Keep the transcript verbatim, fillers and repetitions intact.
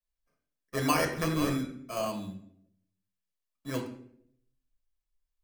in my opinion, um, you know,